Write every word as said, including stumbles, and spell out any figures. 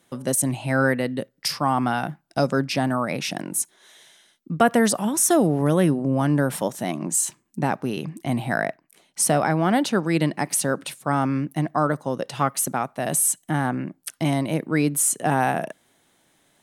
of this inherited trauma over generations. But there's also really wonderful things that we inherit. So I wanted to read an excerpt from an article that talks about this, um, and it reads, uh,